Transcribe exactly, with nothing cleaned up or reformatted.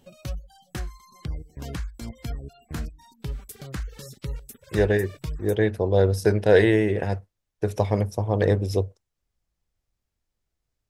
يا ريت يا ريت والله، بس انت ايه هتفتحوا نفتحوا على ايه بالظبط؟